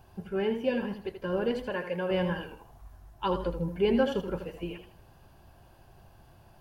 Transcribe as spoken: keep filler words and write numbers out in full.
influencia a los espectadores para que no vean algo, autocumpliendo su profecía.